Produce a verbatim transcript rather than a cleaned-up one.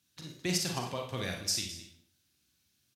den bedste håndbold på verdensscenen.